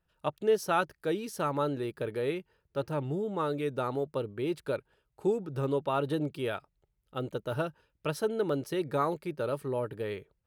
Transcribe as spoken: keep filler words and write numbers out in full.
अपने साथ कई सामान लेकर गए, तथा मुँहमाँगे दामों पर बेचकर, खूब धनोपार्जन किया, अन्ततः प्रसन्न मन से गाँव की तरफ लौट गए